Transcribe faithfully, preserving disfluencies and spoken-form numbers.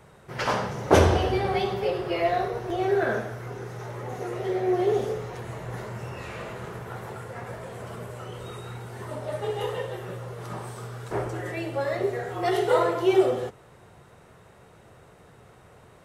You gonna wait, pretty girl? Yeah. I'm gonna wait. Two, three, one. That's all you.